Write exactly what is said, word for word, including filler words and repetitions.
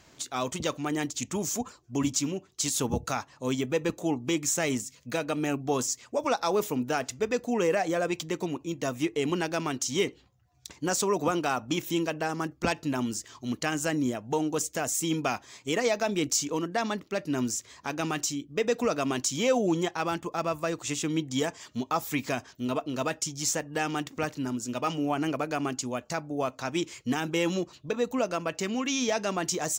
awo tujja kumanya nti kituufu buli kimu kisoboka. Oye Bebe Cool big size Gaga Male Boss. Wabula away from that, Bebe Cool era yalabikiddeko mu interview emu n'agamba nti ye nasobola kubanga beefinga Diamond Platnumz omutanzania Bongo Star Simba. Era yagambye nti ono Diamond Platnumz agamba nti Bebe Cool agamba nti yeewuunya abantu abavayo ku social media mu Africa nga batijisa Diamond Platnumz nga bamuwana nga bagamba nti watabu wa kabi nambeemu. Bebe Cool agamba temuli, yagamba nti